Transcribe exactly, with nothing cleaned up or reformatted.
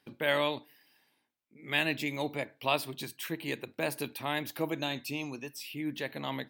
a barrel, managing OPEC Plus, which is tricky at the best of times, COVID nineteen with its huge economic